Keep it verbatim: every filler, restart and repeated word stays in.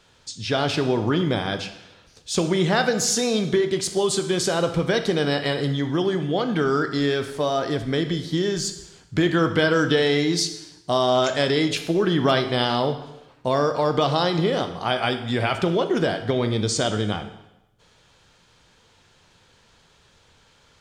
Joshua rematch. So we haven't seen big explosiveness out of Povetkin, and, and, and you really wonder if uh, if maybe his bigger, better days uh, at age forty right now are are behind him. I, I you have to wonder that going into Saturday night.